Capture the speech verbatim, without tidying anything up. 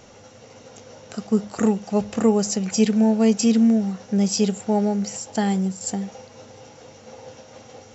какой круг вопросов дерьмовое дерьмо на дерьмовом станется